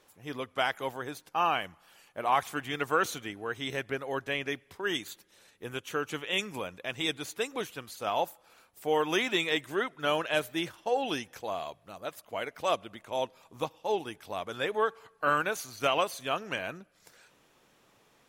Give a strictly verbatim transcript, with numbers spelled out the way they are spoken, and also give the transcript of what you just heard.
He looked back over his time at Oxford University, where he had been ordained a priest in the Church of England, and he had distinguished himself for leading a group known as the Holy Club. Now, that's quite a club to be called the Holy Club. And they were earnest, zealous young men